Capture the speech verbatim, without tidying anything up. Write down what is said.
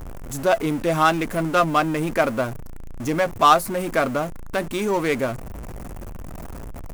ਜਿਸਦਾ ਇਮਤਿਹਾਨ ਲਿਖਣ ਦਾ ਮਨ ਨਹੀਂ ਕਰਦਾ। ਜੇ ਮੈਂ ਪਾਸ ਨਹੀਂ ਕਰਦਾ ਤਾਂ ਕੀ ਹੋਵੇਗਾ?